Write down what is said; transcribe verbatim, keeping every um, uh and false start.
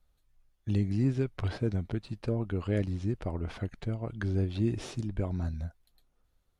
L'église possède un petit orgue réalisé par le facteur Xavier Silbermann.